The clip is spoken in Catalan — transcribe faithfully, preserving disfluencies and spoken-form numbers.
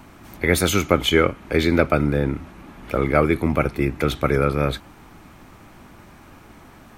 Aquesta suspensió és independent del gaudi compartit dels períodes de descans.